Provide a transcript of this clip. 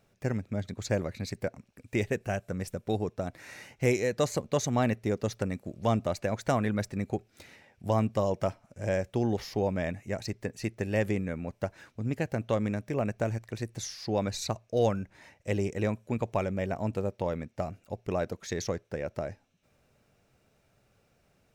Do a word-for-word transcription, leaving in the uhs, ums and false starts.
termit myös niin kuin selväksi, niin sitten tiedetään, että mistä puhutaan. Hei, tuossa mainittiin jo tuosta niin kuin Vantaasta, onko tämä on ilmeisesti niin kuin Vantaalta eh, tullut Suomeen ja sitten, sitten levinnyt, mutta, mutta mikä tämän toiminnan tilanne tällä hetkellä sitten Suomessa on? Eli, eli on, kuinka paljon meillä on tätä toimintaa, oppilaitoksia, soittajia tai?